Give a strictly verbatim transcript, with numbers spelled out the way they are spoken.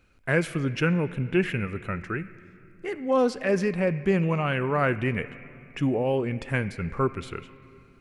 As for the general condition of the country, it was as it had been when I arrived in it, to all intents and purposes.